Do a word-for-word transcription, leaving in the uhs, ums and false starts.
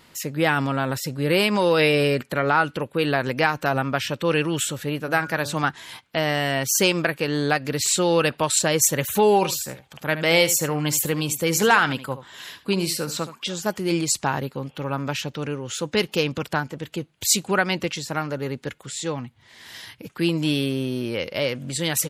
Seguiamola, la seguiremo, e tra l'altro quella legata all'ambasciatore russo ferito ad Ankara, insomma eh, sembra che l'aggressore possa essere forse, potrebbe essere un estremista islamico, quindi so, so, ci sono stati degli spari contro l'ambasciatore russo. Perché è importante? Perché sicuramente ci saranno delle ripercussioni e quindi eh, bisogna